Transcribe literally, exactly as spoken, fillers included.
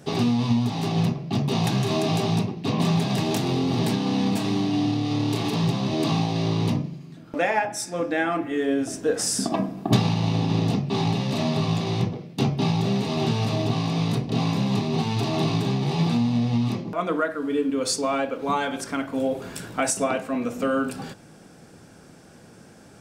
That slowed down is this. On the record we didn't do a slide, but live it's kind of cool. I slide from the third